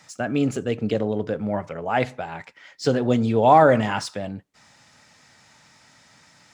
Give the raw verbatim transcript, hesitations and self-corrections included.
So that means that they can get a little bit more of their life back, so that when you are in Aspen,